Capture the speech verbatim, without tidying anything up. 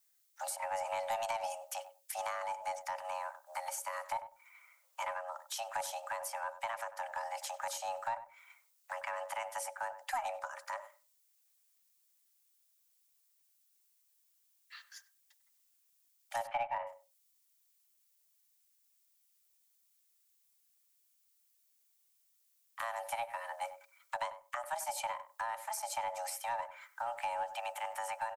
fossimo così, nel duemilaventi, finale del torneo dell'estate, eravamo cinque a cinque, anzi avevo appena fatto il gol del cinque a cinque, mancavano trenta secondi, tu eri in porta? Non ti ricordi? Ah, non ti ricordi? Vabbè, ah, forse c'era, ah, forse c'era Giusti, vabbè, comunque ultimi trenta secondi